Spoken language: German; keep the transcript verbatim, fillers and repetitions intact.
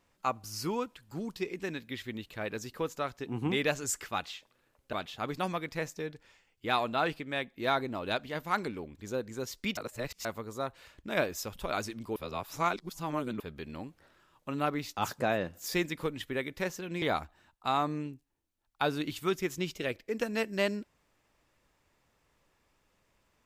absurd gute Internetgeschwindigkeit, dass ich kurz dachte, mhm. nee, das ist Quatsch. Quatsch. Habe ich nochmal getestet. Ja, und da habe ich gemerkt, ja genau, der hat mich einfach angelogen. Dieser, dieser Speed, das hätte ich einfach gesagt, naja, ist doch toll. Also im Grunde war es halt gut, haben wir eine Verbindung. Und dann habe ich Ach, geil. zehn Sekunden später getestet und ja, ähm, also ich würde es jetzt nicht direkt Internet nennen.